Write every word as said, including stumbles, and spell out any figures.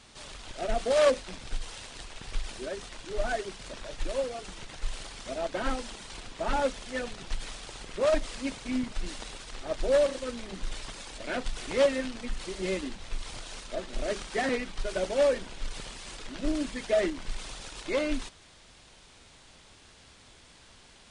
Работать! Рассылаюсь по поселам, городам, пашням, сотни тысяч оборванных, расстрелянных земель. Возвращается домой с музыкой, песней.